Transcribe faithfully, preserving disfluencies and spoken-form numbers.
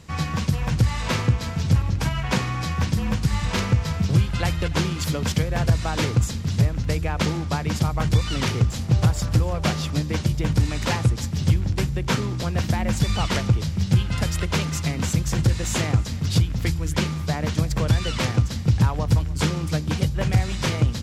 We like the breeze, flow straight out of our lids. Them, they got booed by these hard rock Brooklyn kids. Us floor rush when they D J booming classics. You dig the crew on the fattest hip hop record. He touch the kinks and sinks into the sound. She frequents deep, fatter joints called underground. Our funk zooms like you hit the Mary Jane.